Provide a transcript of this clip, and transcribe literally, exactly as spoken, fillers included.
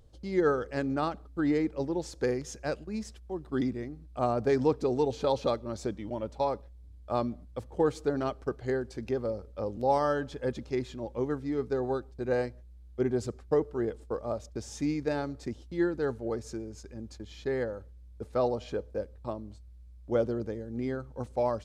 here and not create a little space, at least for greeting. Uh, they looked a little shell-shocked when I said, do you want to talk? Um, of course, they're not prepared to give a, a large educational overview of their work today, but it is appropriate for us to see them, to hear their voices, and to share the fellowship that comes, whether they are near or far.